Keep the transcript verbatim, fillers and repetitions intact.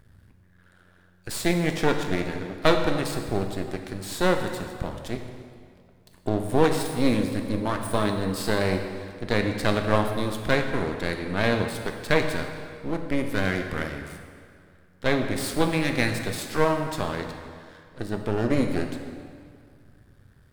A senior church leader who openly supported the Conservative Party, or voiced views that you might find in, say, the Daily Telegraph newspaper or Daily Mail or Spectator, would be very brave. They would be swimming against a strong tide as a beleaguered